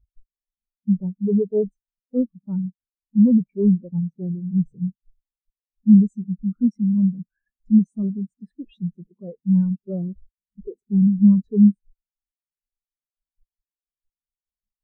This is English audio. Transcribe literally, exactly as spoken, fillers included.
And Duck visited both the fun and then the dream that I was learning missing. And this is with increasing wonder to Miss Sullivan's descriptions of the great renowned world with its burning mountains,